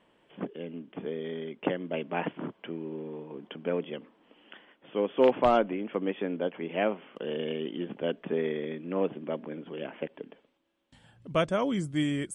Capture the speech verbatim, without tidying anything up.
and uh, came by bus to to Belgium. So, so far the information that we have uh, is that uh, no Zimbabweans were affected. But how is the